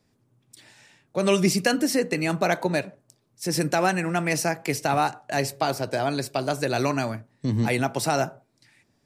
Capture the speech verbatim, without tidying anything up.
Cuando los visitantes se detenían para comer, se sentaban en una mesa que estaba a espaldas, o sea, te daban las espaldas de la lona, güey, uh-huh. ahí en la posada.